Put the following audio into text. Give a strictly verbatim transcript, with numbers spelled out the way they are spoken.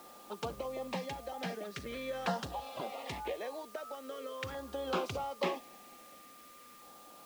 Un cuarto bien bellaca me decía que le gusta cuando lo entro y lo saco.